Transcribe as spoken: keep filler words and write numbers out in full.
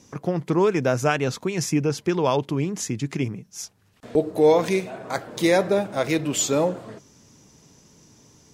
controle das áreas conhecidas pelo alto índice de crimes. Ocorre a queda, a redução